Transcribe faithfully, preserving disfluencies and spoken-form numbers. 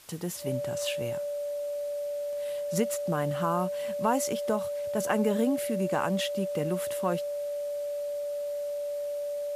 des Winters schwer. Sitzt mein Haar, weiß ich doch, dass ein geringfügiger Anstieg der Luftfeuchtigkeit